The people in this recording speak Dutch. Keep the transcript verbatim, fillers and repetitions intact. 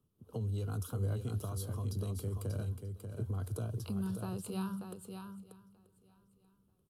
Om hier aan te gaan werken in plaats van gewoon te denken, ik, uh, ik, uh, ik maak het uit. Ik maak het uit, ja.